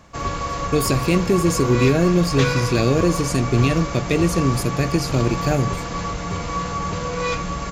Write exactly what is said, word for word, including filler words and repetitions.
Los agentes de seguridad y los legisladores desempeñaron papeles en los ataques fabricados.